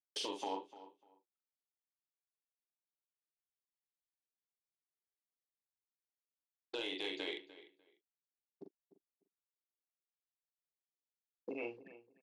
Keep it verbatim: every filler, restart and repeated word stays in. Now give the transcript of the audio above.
请说。对对对对对。嗯嗯。